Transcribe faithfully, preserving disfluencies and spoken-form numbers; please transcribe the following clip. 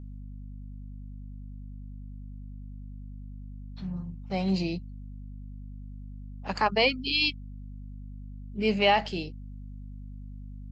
Hum, Entendi. Acabei de, de ver aqui.